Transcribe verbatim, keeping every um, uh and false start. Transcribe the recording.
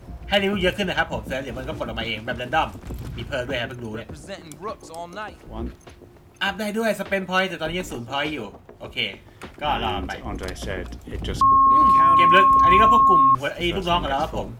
ให้เลเวลเยอะขึ้นนะครับผมเสร็จเดี๋ยวมันก็ปลดออกมาเองแบบแรนดอมมีเพิ่มด้วยครับเพิ่งรู้เลยอัพได้ด้วยสเปนพอยต์แต่ตอนนี้ยังศูนย์พอยต์อยู่โอเคก็รอไปเกมลึกอันนี้ก็พวกกลุ่มไอ้ลูกน้องของเราครับผม